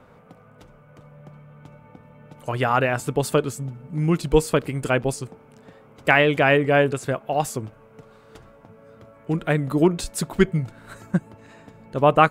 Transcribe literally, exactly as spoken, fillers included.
Oh ja, der erste Bossfight ist ein Multi-Bossfight gegen drei Bosse. Geil, geil, geil. Das wäre awesome. Und ein Grund zu quitten. Da war Dark